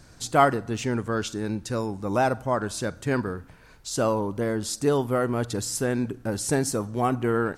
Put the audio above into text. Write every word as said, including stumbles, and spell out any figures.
started this university until the latter part of September, so there's still very much a, send, a sense of wonder